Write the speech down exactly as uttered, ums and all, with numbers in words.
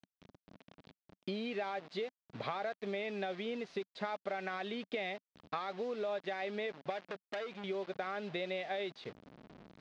ई राज्य भारत में नवीन शिक्षा प्रणाली केँ आगू लऽ जाय में बड़ पैघ योगदान देने अछि।